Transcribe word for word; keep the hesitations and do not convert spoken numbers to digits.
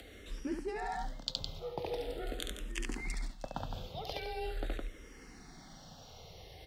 Monsieur? Bonjour.